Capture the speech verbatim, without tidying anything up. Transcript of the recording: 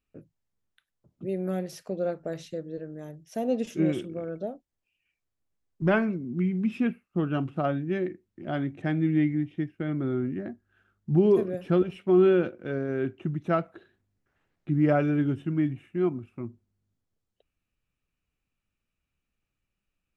Bir mühendislik olarak başlayabilirim yani. Sen ne düşünüyorsun bu Ee, arada? ben bir, bir şey soracağım sadece. Yani kendimle ilgili şey söylemeden önce. Bu Tabii. çalışmanı e, TÜBİTAK gibi yerlere götürmeyi düşünüyor musun?